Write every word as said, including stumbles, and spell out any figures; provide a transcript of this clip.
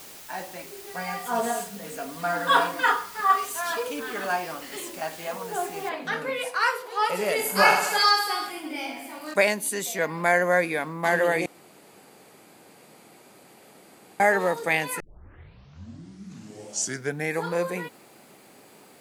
I think Francis oh, is a murderer. Keep your light on this, Kathy. I want to see if it moves. I'm pretty, I was positive. It is. I saw something there. Francis, you're a murderer. You're a murderer. Murderer, Francis. See the needle moving?